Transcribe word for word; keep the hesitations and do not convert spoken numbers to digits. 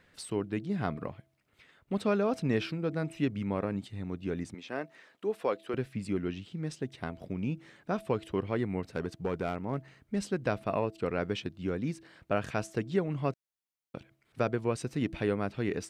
افسردگی همراهه. مطالعات نشون دادن توی بیمارانی که همودیالیز میشن دو فاکتور فیزیولوژیکی مثل کمخونی و فاکتورهای مرتبط با درمان مثل دفعات یا روش دیالیز بر خستگی اونها داره و به واسطه پیامدهای